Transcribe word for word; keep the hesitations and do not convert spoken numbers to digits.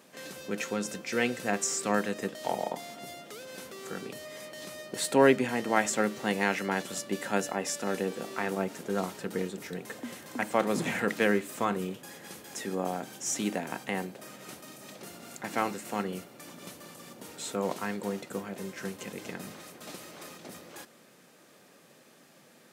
which was the drink that started it all for me. The story behind why I started playing Azure Mines was because I started, I liked the Doctor Bears drink. I thought it was very, very funny to uh, see that, and I found it funny, so I'm going to go ahead and drink it again.